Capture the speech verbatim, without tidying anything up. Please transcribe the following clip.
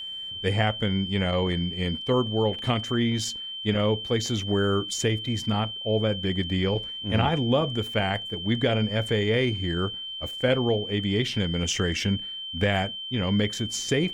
They happen, you know, in, in third world countries, you know, places where safety's not all that big a deal. Mm-hmm. And I love the fact that we've got an F A A here, a Federal Aviation Administration, that, you know, makes it safe